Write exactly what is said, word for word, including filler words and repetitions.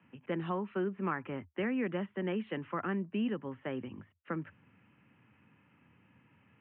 Then Whole Foods Market. They're your destination for unbeatable savings. From